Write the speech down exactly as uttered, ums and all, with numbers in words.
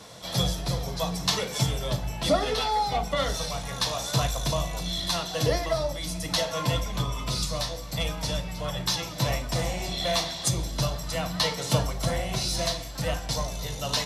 Turn it on! First, so I can bust like a bubble. Confident but reach together, now you know you in trouble. Ain't nothing but a G bang, bang, bang. Too low down niggas, so it crazy. Death row is the